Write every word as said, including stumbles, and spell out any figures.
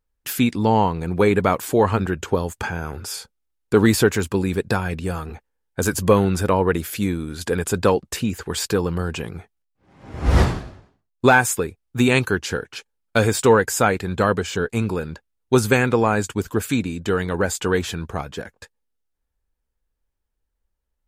feet long and weighed about four hundred twelve pounds. The researchers believe it died young, as its bones had already fused and its adult teeth were still emerging. Lastly, the Anchor Church, a historic site in Derbyshire, England, was vandalized with graffiti during a restoration project.